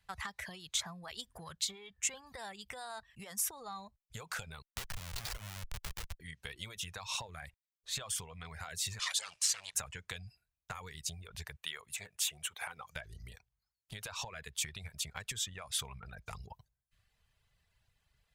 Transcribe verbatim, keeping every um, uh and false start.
它可以成为一国之君的一个元素咯？有可能预备，因为其实到后来是要所罗门为他的，其实好像上帝早就跟大卫已经有这个 deal， 已经很清楚在他脑袋里面，因为在后来的决定很清楚，啊，就是要所罗门来当王。